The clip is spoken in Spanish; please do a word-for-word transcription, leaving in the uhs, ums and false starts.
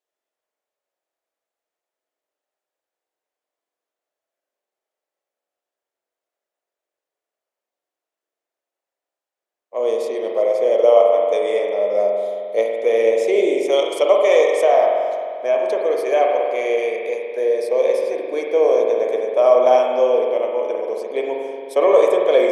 Oye, sí, me parece, de verdad, bastante bien, la verdad. Este, sí, so- solo que, o sea, me da mucha curiosidad porque este, so- ese circuito del que te estaba hablando y toda la cosa del motociclismo, solo lo viste en televisión.